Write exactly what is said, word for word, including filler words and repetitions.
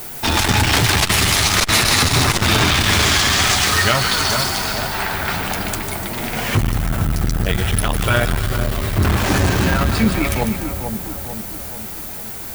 There we go. Hey, get your health back. Now, two people.